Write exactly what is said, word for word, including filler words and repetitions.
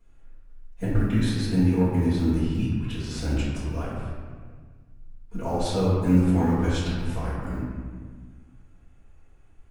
and produces in the organism the heat which is essential to life, but also in the form of vegetable fiber.